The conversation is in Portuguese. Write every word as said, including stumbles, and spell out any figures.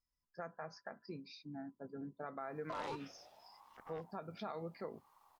tratar a cicatriz, né? Fazer um trabalho mais voltado para algo que eu